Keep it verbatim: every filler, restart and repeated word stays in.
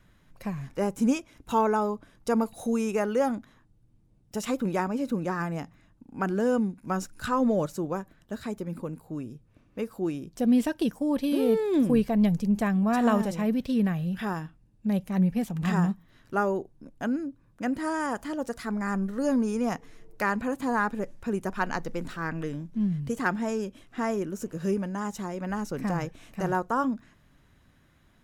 แต่ทีนี้พอเราจะมาคุยกันเรื่องจะใช้ถุงยางไม่ใช่ถุงยางเนี่ยมันเริ่มมาเข้าโหมดสู่ว่าแล้วใครจะเป็นคนคุยไม่คุยจะมีสักกี่คู่ที่คุยกันอย่างจริงจังว่าเราจะใช้วิธีไหนในการมีเพศสัมพันธ์เรางั้นงั้นถ้าถ้าเราจะทำงานเรื่องนี้เนี่ยการพัฒนาผลิตภัณฑ์อาจจะเป็นทางหนึ่งที่ทำให้ให้รู้สึกเฮ้ยมันน่าใช้มันน่าสนใจแต่เราต้อง